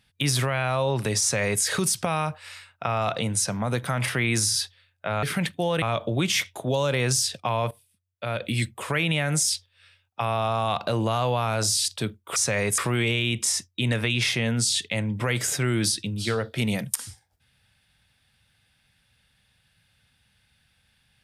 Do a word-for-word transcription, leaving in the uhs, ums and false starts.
Israel, they say it's chutzpah. Uh, in some other countries, uh, different quality. Uh, which qualities of uh, Ukrainians uh, allow us to say create innovations and breakthroughs, in your opinion?